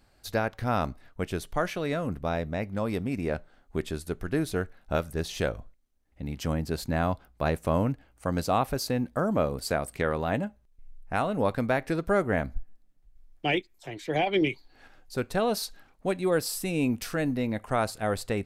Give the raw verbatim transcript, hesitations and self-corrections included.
dot com, which is partially owned by Magnolia Media, which is the producer of this show. And he joins us now by phone from his office in Irmo, South Carolina. Alan, welcome back to the program. Mike, thanks for having me. So tell us what you are seeing trending across our state